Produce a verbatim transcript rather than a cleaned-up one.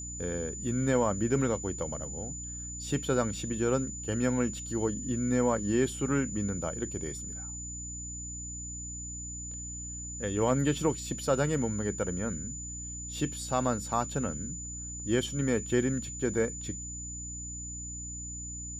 에, 인내와 믿음을 갖고 있다고 말하고 십사 장 십이 절은 계명을 지키고 인내와 예수를 믿는다 이렇게 되어 있습니다. 에, 요한계시록 십사 장의 문맥에 따르면 십사만 사천은 예수님의 재림 직전에, 직,